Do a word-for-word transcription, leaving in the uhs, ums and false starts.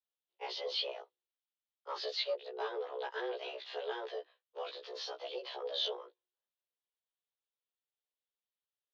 essentieel. Als het schip de baan rond de aarde heeft verlaten, wordt het een satelliet van de zon.